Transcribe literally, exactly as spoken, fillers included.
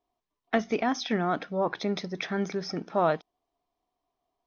As the astronaut walked into the translucent pod,